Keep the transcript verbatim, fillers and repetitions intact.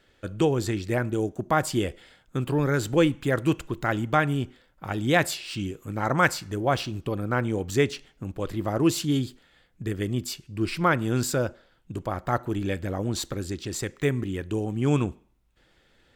douăzeci de ani de ocupație, într-un război pierdut cu talibanii, aliați și înarmați de Washington în anii optzeci împotriva Rusiei, deveniți dușmani însă după atacurile de la unsprezece septembrie două mii unu.